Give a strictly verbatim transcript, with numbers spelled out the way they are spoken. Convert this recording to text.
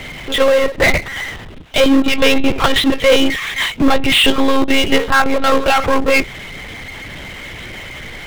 enjoy it back. And you may get punched in the face, you might get shook a little bit, this time your nose got broke, baby.